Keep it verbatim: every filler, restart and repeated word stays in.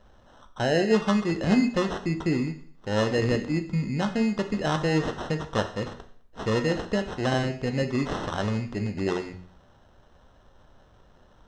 However, hunters and postal too said they had eaten nothing but the others as breakfast, so they stepped like and they do silent and weary.